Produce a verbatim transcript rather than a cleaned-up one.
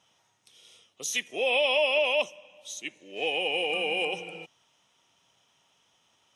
Si può, si può.